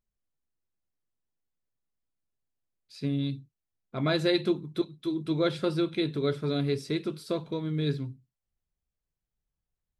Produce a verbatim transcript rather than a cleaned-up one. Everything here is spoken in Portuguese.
Sim. Ah, mas aí tu, tu, tu, tu gosta de fazer o quê? Tu gosta de fazer uma receita ou tu só come mesmo?